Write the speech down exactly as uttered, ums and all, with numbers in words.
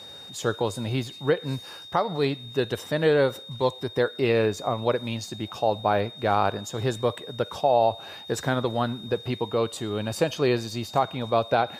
circles, and he's written probably the definitive book that there is on what it means to be called by God. And so his book, The Call, is kind of the one that people go to. And essentially, as he's talking about that,